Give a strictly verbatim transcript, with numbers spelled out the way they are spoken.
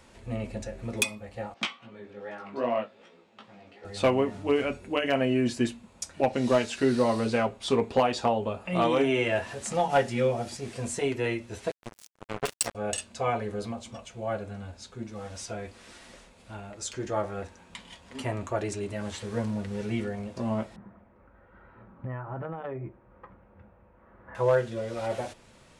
And then you can take the middle one back out and move it around. Right. And then carry so on we're, we're, we're going to use this Whopping Great screwdriver as our sort of placeholder. Yeah, it's not ideal. As you can see, the, the thick of a tyre lever is much, much wider than a screwdriver, so uh, the screwdriver can quite easily damage the rim when you're levering it. Right. Now, I don't know how worried you are about